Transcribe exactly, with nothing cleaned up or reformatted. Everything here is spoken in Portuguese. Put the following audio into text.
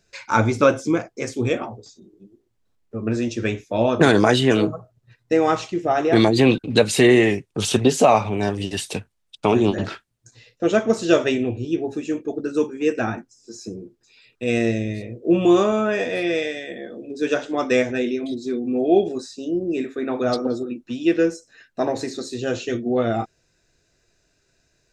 A vista lá de cima é surreal, assim. Pelo menos a gente vê em fotos. Não, imagino. Então, eu acho que vale a... Imagino, deve ser, deve ser bizarro, né, a vista. Tão lindo. É. Então, já que você já veio no Rio, vou fugir um pouco das obviedades, assim. É, o M A M, é, o Museu de Arte Moderna, ele é um museu novo, sim, ele foi inaugurado nas Olimpíadas, então não sei se você já chegou a